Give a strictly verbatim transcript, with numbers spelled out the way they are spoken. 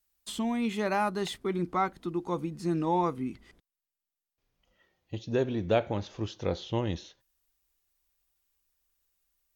Ações geradas pelo impacto do covid dezenove. A gente deve lidar com as frustrações